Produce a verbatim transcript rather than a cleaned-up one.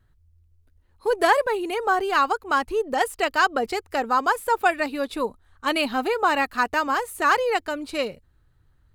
હું દર મહિને મારી આવકમાંથી દસ ટકા બચત કરવામાં સફળ રહ્યો છું અને હવે મારા ખાતામાં સારી રકમ છે.